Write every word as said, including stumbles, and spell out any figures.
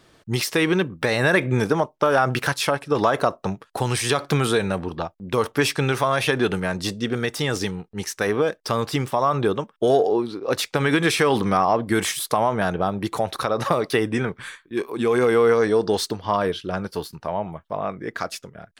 Mixtape'ini beğenerek dinledim. Hatta yani birkaç şarkıda like attım. Konuşacaktım üzerine burada. dört beş gündür falan şey diyordum yani, ciddi bir metin yazayım mixtape'e, tanıtayım falan diyordum. O, o açıklamayı görünce şey oldum ya, abi görüşürüz tamam yani, ben bir Kont Kara'da okey değilim. Yo yo yo yo yo dostum hayır, lanet olsun tamam mı falan diye kaçtım yani.